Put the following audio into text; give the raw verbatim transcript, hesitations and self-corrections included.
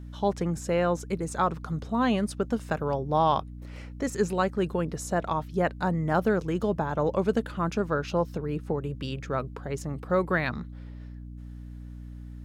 halting sales. It is out of compliance with the federal law. This is likely going to set off yet another legal battle over the controversial three forty B drug pricing program.